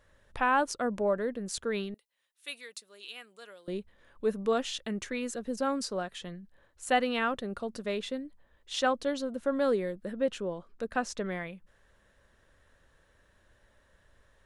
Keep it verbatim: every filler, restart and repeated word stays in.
Paths are bordered and screened, figuratively and literally, with bush and trees of his own selection, setting out in cultivation, shelters of the familiar, the habitual, the customary.